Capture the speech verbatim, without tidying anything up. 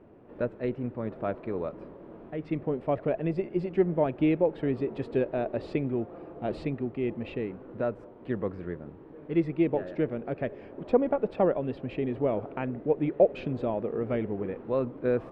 That's eighteen point five kilowatts. eighteen point five kilowatt. And is it is it driven by a gearbox, or is it just a, a, a single uh, single geared machine? That's gearbox driven. It is a gearbox yeah, yeah. driven. Okay. Well, tell me about the turret on this machine as well, and what the options are that are available with it. Well, uh,